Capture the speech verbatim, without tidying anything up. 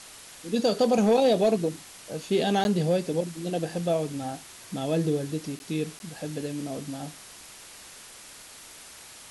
ودي تعتبر هواية برضه. في أنا عندي هوايتي برضه إن أنا بحب أقعد مع مع والدي ووالدتي كتير، بحب دايما أقعد معاهم.